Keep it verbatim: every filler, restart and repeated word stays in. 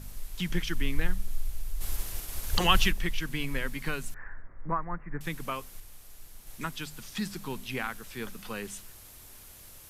Do you picture being there? I want you to picture being there because, well, I want you to think about not just the physical geography of the place,